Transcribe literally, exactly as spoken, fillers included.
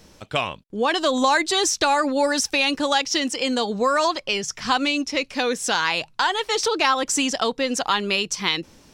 One of the largest Star Wars fan collections in the world is coming to Kosai. Unofficial Galaxies opens on May tenth.